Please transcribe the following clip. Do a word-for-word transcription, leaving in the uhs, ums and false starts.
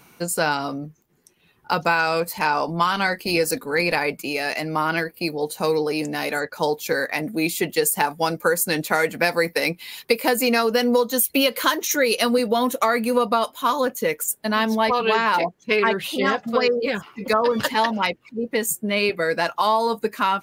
um, about how monarchy is a great idea and monarchy will totally unite our culture and we should just have one person in charge of everything because, you know, then we'll just be a country and we won't argue about politics. And I'm it's like, wow, I can't wait yeah. to go and tell my papist neighbor that all of the